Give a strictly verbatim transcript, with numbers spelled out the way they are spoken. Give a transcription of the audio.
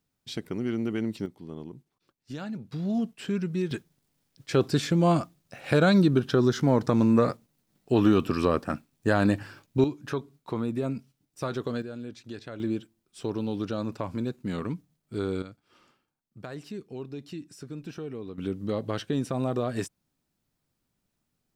şakanı birinde benimkini kullanalım. Yani bu tür bir çatışma herhangi bir çalışma ortamında oluyordur zaten. Yani bu çok komedyen, sadece komedyenler için geçerli bir sorun olacağını tahmin etmiyorum. Ee, belki oradaki sıkıntı şöyle olabilir. Başka insanlar daha es-